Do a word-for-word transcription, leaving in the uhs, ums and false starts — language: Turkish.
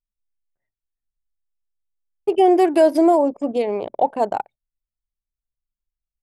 Bir gündür gözüme uyku girmiyor. O kadar.